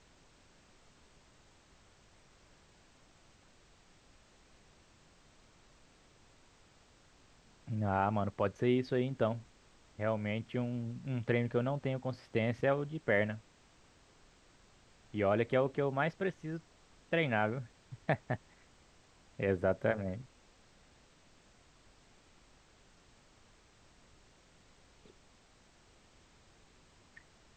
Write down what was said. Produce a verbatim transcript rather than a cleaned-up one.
Ah, mano, pode ser isso aí então. Realmente um, um treino que eu não tenho consistência é o de perna. E olha que é o que eu mais preciso treinar, viu? Exatamente.